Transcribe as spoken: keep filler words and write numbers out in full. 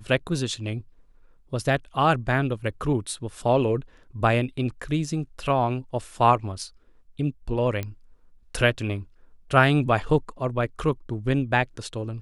requisitioning was that our band of recruits were followed by an increasing throng of farmers, imploring, threatening, trying by hook or by crook to win back the stolen